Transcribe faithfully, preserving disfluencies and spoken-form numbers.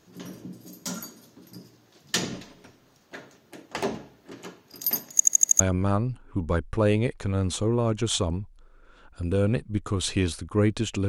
By a man who by playing it can earn so large a sum, and earn it because he is the greatest living